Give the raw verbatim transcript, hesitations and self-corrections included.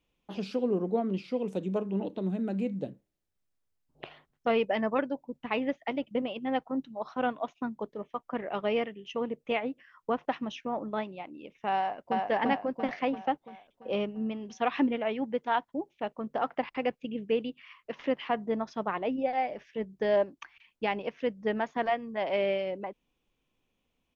راح الشغل والرجوع من الشغل، فدي برضو نقطة مهمة جدا. طيب انا برضو كنت عايزه اسالك، بما ان انا كنت مؤخرا اصلا كنت بفكر اغير الشغل بتاعي وافتح مشروع اونلاين يعني، فكنت انا كنت خايفه آه، من بصراحه من العيوب بتاعته. فكنت اكتر حاجه بتيجي في بالي، افرض حد نصب عليا، افرض آه، يعني افرض مثلا آه،